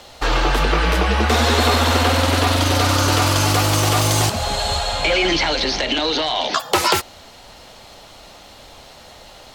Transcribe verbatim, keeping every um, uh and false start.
Alien intelligence that knows all.